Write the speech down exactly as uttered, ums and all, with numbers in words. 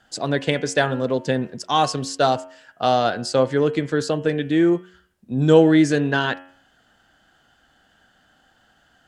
on their campus down in Littleton. It's awesome stuff. Uh, and so if you're looking for something to do, no reason not